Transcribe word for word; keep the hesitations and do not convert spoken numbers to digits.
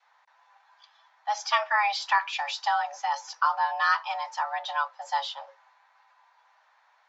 This temporary structure still exists, although not in its original position.